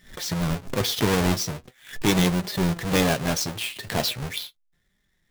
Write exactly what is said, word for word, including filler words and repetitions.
focusing on our stories and being able to convey that message to customers.